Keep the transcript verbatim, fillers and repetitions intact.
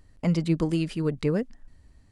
And did you believe he would do it?